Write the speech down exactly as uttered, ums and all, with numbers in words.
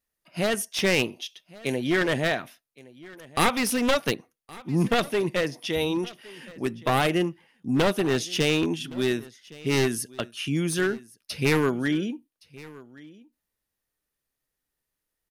has changed in a year and a half? Obviously nothing. Nothing has changed with Biden. Nothing has changed with his accuser, Tara Reade.